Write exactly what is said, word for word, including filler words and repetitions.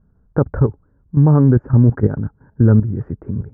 ꯇꯞꯊꯧ, ꯃꯥꯡꯗ ꯁꯥꯃꯨ ꯀꯌꯥꯅ ꯂꯝꯕꯤ ꯑꯁꯤ ꯊꯤꯡꯂꯤ꯫